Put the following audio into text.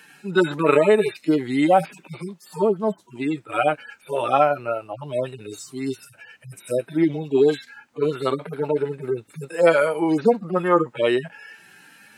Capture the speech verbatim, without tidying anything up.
das barreiras que havia, as pessoas não podiam entrar, só lá na, na Alemanha, na Suíça, etcétera. E o mundo hoje, com a Europa, é completamente diferente. O exemplo da União Europeia